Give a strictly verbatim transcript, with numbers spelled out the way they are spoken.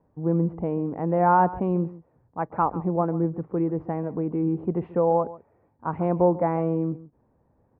women's team, and there are teams like Carlton who want to move the footy the same that we do. Hit a short, a handball game,